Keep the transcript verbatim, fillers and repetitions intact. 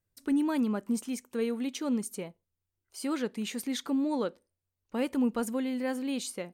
с пониманием отнеслись к твоей увлеченности. Все же ты еще слишком молод, поэтому и позволили развлечься.